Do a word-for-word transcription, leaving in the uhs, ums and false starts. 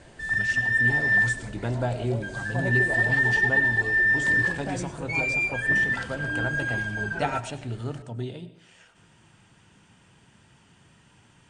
امشيكوا فيها وبوسط الجبال بقى ايه، وعمالين نلف يمين وشمال، وبص بتفادي صخره تلاقي صخره في وشك. فاهم الكلام ده كان ممتعه بشكل غير طبيعي.